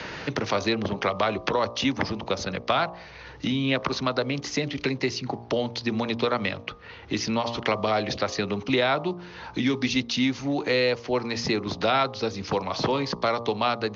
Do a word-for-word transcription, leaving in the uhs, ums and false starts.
para fazermos um trabalho proativo junto com a Sanepar, em aproximadamente cento e trinta e cinco pontos de monitoramento. Esse nosso trabalho está sendo ampliado e o objetivo é fornecer os dados, as informações para a tomada de